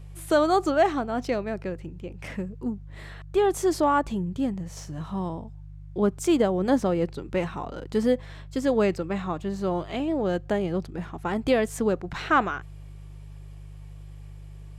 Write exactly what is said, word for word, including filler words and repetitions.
什么都准备好，然后结果没有给我停电，可恶。第二次说要停电的时候，我记得我那时候也准备好了，就是就是我也准备好，就是说哎、欸，我的灯也都准备好，反正第二次我也不怕嘛。